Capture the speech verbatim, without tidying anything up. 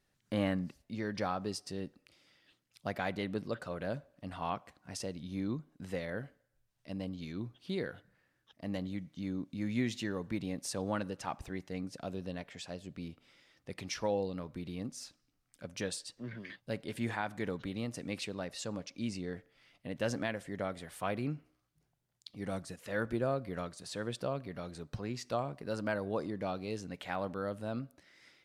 And your job is to, like I did with Lakota and Hawk, I said you there, and then you here. And then you you you used your obedience. So one of the top three things other than exercise would be the control and obedience of just mm-hmm. like if you have good obedience, it makes your life so much easier. And it doesn't matter if your dogs are fighting, your dog's a therapy dog, your dog's a service dog, your dog's a police dog. It doesn't matter what your dog is and the caliber of them.